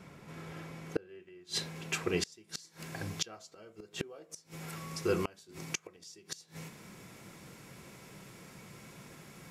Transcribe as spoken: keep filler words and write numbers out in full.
that it is twenty-six and just over the two eighths, so that makes it twenty-six